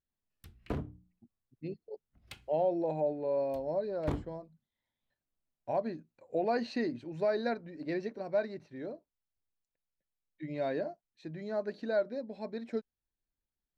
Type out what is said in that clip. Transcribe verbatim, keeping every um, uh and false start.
Ne? Allah Allah var ya şu an. Abi olay şey işte uzaylılar dü- gelecekten haber getiriyor dünyaya. İşte dünyadakiler de bu haberi